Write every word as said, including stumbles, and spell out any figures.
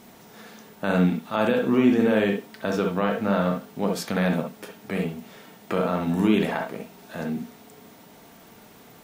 And I don't really know as of right now what it's going to end up being, but I'm really happy. And